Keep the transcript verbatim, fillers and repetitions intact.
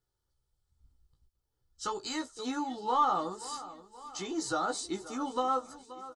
So if you love Jesus, if you love